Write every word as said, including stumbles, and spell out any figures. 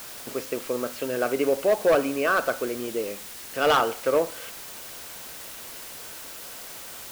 questa informazione, la vedevo poco allineata con le mie idee. Tra l'altro